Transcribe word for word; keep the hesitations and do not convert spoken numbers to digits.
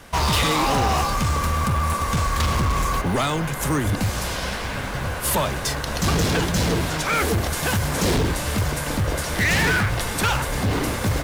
K O. Round three. Fight.